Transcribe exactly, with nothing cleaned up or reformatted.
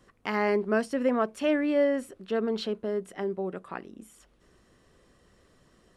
and most of them are terriers, German shepherds, and border collies.